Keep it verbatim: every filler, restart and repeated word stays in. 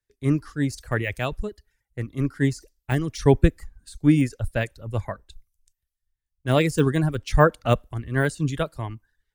increased cardiac output, and increased inotropic squeeze effect of the heart. Now, like I said, we're going to have a chart up on interesting g dot com